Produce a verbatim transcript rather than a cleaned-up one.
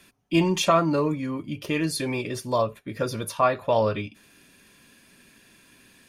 In Cha no Yu, Ikeda-zumi is loved because of its high quality.